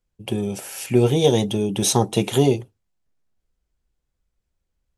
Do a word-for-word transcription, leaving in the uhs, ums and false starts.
de fleurir et de, de s'intégrer.